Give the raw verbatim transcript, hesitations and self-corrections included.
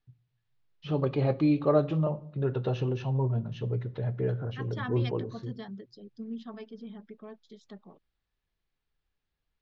সবাইকে হ্যাপি করার জন্য, কিন্তু এটা তো আসলে সম্ভব হয় না, সবাইকে তো হ্যাপি রাখা আসলে আচ্ছা, আমি ভুল একটা পলিসি। কথা জানতে চাই, তুমি সবাইকে যে হ্যাপি করার চেষ্টা করো,